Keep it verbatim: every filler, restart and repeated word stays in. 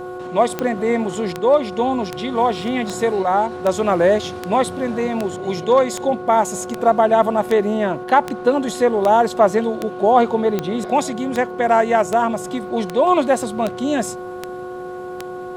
Nós prendemos os dois donos de lojinha de celular da Zona Leste. Nós prendemos os dois comparsas que trabalhavam na feirinha, captando os celulares, fazendo o corre, como ele diz. Conseguimos recuperar aí as armas que os donos dessas banquinhas